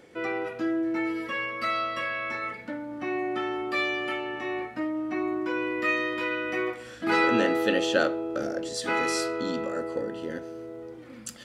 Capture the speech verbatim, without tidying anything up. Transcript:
And then finish up uh, just with this E bar chord here.